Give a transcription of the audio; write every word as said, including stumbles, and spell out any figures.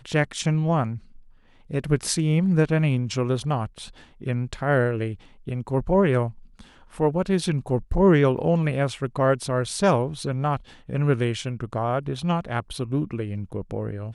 Objection one. It would seem that an angel is not entirely incorporeal. For what is incorporeal only as regards ourselves and not in relation to God is not absolutely incorporeal.